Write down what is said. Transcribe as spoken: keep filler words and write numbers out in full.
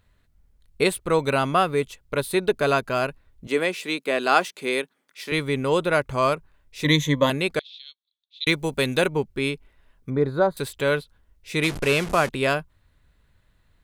ਇਸ ਪ੍ਰੋਗਰਾਮਾਂ ਵਿੱਚ ਪ੍ਰਸਿੱਧ ਕਲਾਕਾਰ ਜਿਵੇਂ ਸ਼੍ਰੀ ਕੈਲਾਸ਼ ਖੇਰ, ਸ਼੍ਰੀ ਵਿਨੋਦ ਰਾਠੌਰ, ਸ਼੍ਰੀ ਸ਼ਿਬਾਨੀ ਕਸ਼ਅਪ, ਸ਼੍ਰੀ ਭੁਪਿੰਦਰ ਭੁੱਪੀ, ਮਿਰਜ਼ਾ ਸਿਸਟਰਜ਼, ਸ਼੍ਰੀ ਪ੍ਰੇਮ ਭਾਟੀਆ